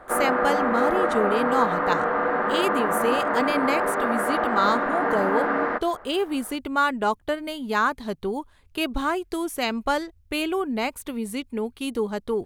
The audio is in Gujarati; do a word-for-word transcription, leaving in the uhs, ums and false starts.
સેમ્પલ મારી જોડે નહોતા. એ દિવસે અને નેક્સ્ટ વિઝિટમાં હું ગયો તો એ વિઝિટમાં ડૉક્ટરને યાદ હતું કે ભાઈ તું સેમ્પલ પેલું નેક્સ્ટ વિઝિટનું કીધું હતું.